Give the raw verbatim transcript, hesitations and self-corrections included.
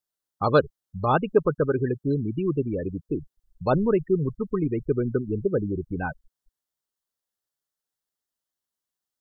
அவர் பாதிக்கப்பட்டவர்களுக்கு நிதியுதவி அறிவித்து வன்முறைக்கு முற்றுப்புள்ளி வைக்க வேண்டும் என்று வலியுறுத்தினார்.